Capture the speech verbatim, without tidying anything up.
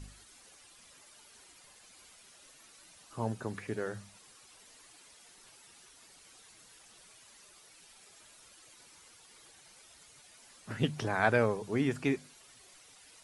Home computer. Uy, claro. Uy, es que